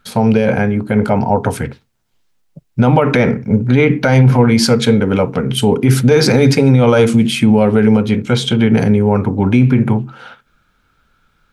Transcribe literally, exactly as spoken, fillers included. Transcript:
from there and you can come out of it. Number ten, great time for research and development. So if there's anything in your life which you are very much interested in and you want to go deep into,